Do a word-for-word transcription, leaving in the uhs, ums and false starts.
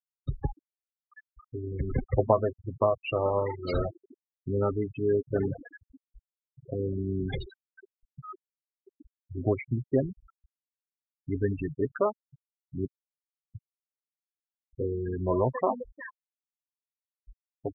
obawiać zbacza, że nie nadejdzie ten um, głośnikiem, nie będzie byka, nie, yy, molocha.